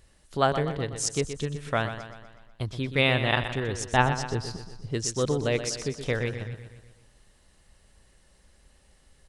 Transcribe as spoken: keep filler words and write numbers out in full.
fluttered and skipped in front, and he ran after as fast as his little legs could carry him.